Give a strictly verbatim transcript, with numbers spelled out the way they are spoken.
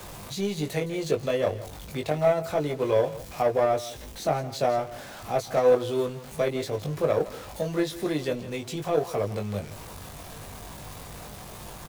जि जिथाइनि जोबनायाव बिथाङा खालिबोल' आवाज, शहंशाह, आज का अर्जुन बायदि सावथुनफोराव अमरीश पुरीजों नैथि फाव खालामदोंमोन।